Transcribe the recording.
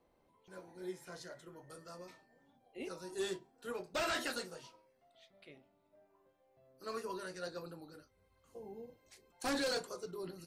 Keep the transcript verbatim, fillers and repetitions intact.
Ina kokari sashi a turban banza ba? Eh? Eh, turban banza ke son sashi. Shikenan. Ana miki magana kira gaban da magana. Oh. Fajira da kwatsa da wannan